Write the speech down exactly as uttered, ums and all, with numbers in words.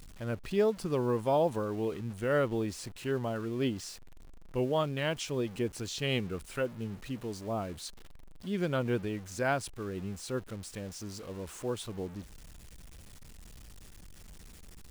An appeal to the revolver will invariably secure my release, but one naturally gets ashamed of threatening people's lives, even under the exasperating circumstances of a forcible de-